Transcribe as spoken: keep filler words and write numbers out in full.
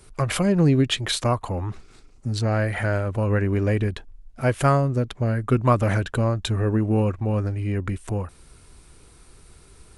On finally reaching Stockholm, as I have already related, I found that my good mother had gone to her reward more than a year before.